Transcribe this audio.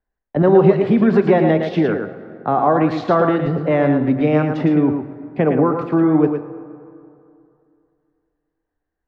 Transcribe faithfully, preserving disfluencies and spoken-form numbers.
And then we'll hit Hebrews again next year. Uh, already started and began to kind of work through with